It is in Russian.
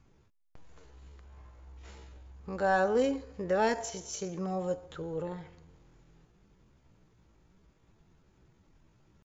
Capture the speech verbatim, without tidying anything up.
голы двадцать седьмого тура